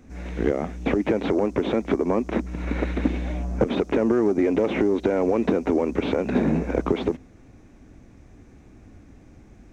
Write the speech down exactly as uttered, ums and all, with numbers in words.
Yeah, three-tenths of one percent for the month of September, with the industrials down one-tenth of one percent. Of course, the